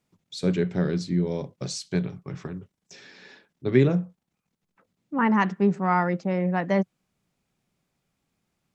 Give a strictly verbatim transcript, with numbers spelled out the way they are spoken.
Sergio Perez, you are a spinner, my friend. Nabila? Mine had to be Ferrari too. Like there's